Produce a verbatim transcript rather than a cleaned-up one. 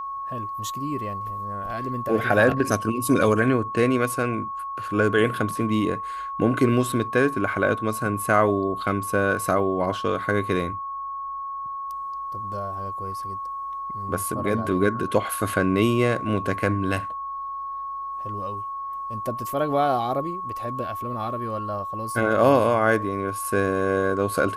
حلو، مش كتير يعني, يعني اقل من تلاتين والحلقات حلقة. بتاعت الموسم الاولاني والتاني مثلا في خلال أربعين خمسين دقيقة. ممكن الموسم التالت اللي حلقاته مثلا ساعة وخمسة، ساعة وعشرة، حاجة كده يعني. طب ده حاجة كويسة جدا بس نتفرج بجد عليه. بجد تحفة فنية متكاملة. حلو قوي. انت بتتفرج بقى عربي؟ بتحب الافلام العربي ولا خلاص اه انت؟ اه آه، عادي يعني، بس آه لو سألت